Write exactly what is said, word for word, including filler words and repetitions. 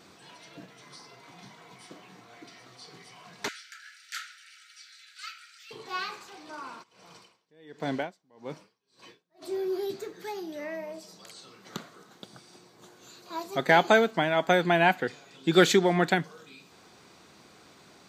Basketball. Yeah, you're playing basketball, bud. But you need to play yours. Okay, I'll play with mine. I'll play with mine after. You go shoot one more time.